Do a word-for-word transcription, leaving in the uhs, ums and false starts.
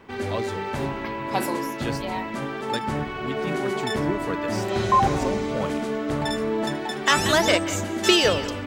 puzzles. Puzzles. Just yeah. like we think we're too cool for this stuff. At some point. Athletics. Field.